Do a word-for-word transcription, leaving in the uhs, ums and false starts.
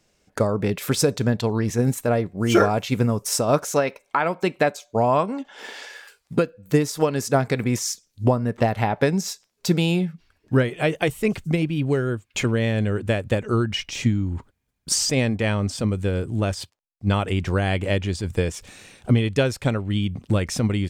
garbage for sentimental reasons that I rewatch, sure. even though it sucks. Like, I don't think that's wrong, but this one is not going to be one that that happens to me. Right. I, I think maybe where Turan or that, that urge to sand down some of the less not a drag edges of this. I mean, it does kind of read like somebody